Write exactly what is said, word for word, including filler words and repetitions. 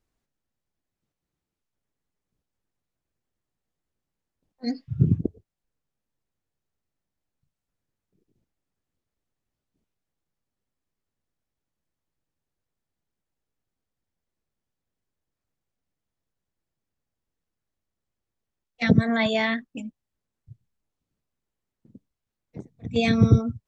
Hmm. Nyaman lah ya. Seperti yang